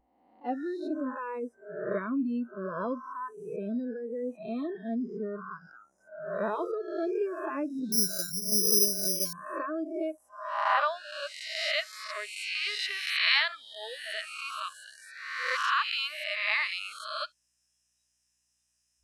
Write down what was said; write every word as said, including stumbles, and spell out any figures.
Ever chicken thighs, ground beef, wild caught salmon burgers, and uncured hot dogs. There are also plenty of sides to choose from, including organic salad chips, kettle cooked chips, tortilla chips, and whole zesty sauces. Your toppings and marinades look